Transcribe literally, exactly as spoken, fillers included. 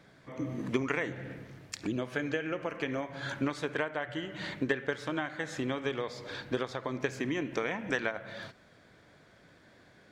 de un rey. Y no ofenderlo porque no, no se trata aquí del personaje, sino de los, de los acontecimientos, ¿eh? de la